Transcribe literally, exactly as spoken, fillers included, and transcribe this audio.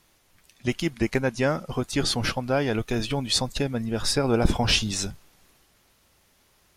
L'équipe des Canadiens retire son chandail à l'occasion du centième anniversaire de la franchise.